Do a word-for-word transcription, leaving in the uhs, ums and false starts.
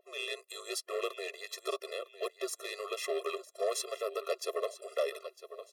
Million U S dollar നേടിയ ചിത്രത്തിന് ഒറ്റ സ്ക്രീനുള്ള ഷോകളും മോശമല്ലാത്ത കച്ചവടം ഉണ്ടായിരുന്നു.